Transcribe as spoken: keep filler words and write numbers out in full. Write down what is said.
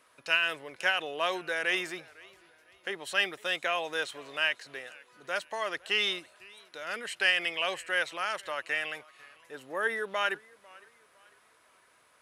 Times when cattle load that easy, people seem to think all of this was an accident. But that's part of the key to understanding low-stress livestock handling is where your body